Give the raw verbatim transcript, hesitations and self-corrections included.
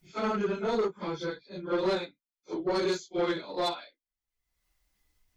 he founded another project in Berlin, The Whitest Boy Alive.